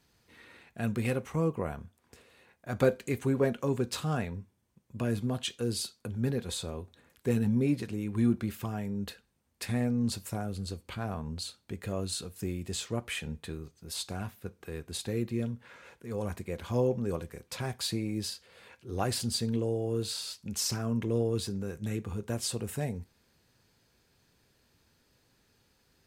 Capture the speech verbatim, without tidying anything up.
and we had a program. Uh, but if we went over time by as much as a minute or so, then immediately we would be fined tens of thousands of pounds because of the disruption to the staff at the, the stadium. They all had to get home, they all had to get taxis, licensing laws and sound laws in the neighbourhood, that sort of thing.